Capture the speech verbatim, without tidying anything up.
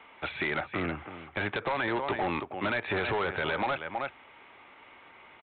siinä. Mm. Ja sitten toinen juttu, kun menet siihen suojatelleen, monet, monet